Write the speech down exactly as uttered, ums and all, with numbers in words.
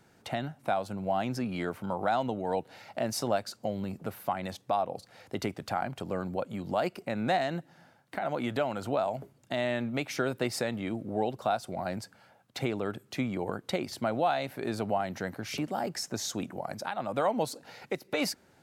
ten thousand wines a year from around the world and selects only the finest bottles. They take the time to learn what you like and then kind of what you don't as well, and make sure that they send you world-class wines tailored to your taste. My wife is a wine drinker. She likes the sweet wines. I don't know. They're almost, it's basically